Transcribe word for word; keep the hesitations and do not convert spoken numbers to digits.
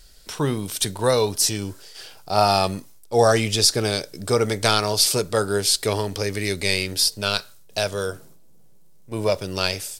prove to grow to, um, or are you just going to go to McDonald's, flip burgers, go home, play video games, not ever move up in life?